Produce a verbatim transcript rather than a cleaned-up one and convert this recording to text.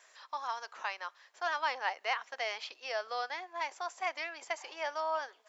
Oh, I want to cry now. So like what if like then after that then she eat alone then like so sad during recess you eat alone